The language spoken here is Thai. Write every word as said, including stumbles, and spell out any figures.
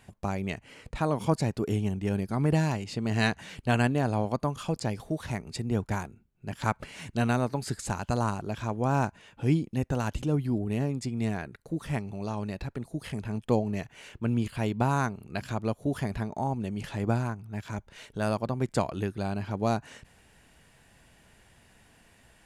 ไปเนี่ยถ้าเราเข้าใจตัวเองอย่างเดียวเนี่ยก็ไม่ได้ใช่ไหมฮะดังนั้นเนี่ยเราก็ต้องเข้าใจคู่แข่งเช่นเดียวกันนะครับดังนั้นเราต้องศึกษาตลาดแล้วครับว่าเฮ้ยในตลาดที่เราอยู่เนี่ยจริงๆเนี่ยคู่แข่งของเราเนี่ยถ้าเป็นคู่แข่งทางตรงเนี่ยมันมีใครบ้างนะครับแล้วคู่แข่งทางอ้อมเนี่ยมีใครบ้างนะครับแล้วเราก็ต้องไปเจาะลึกแล้วนะครับว่า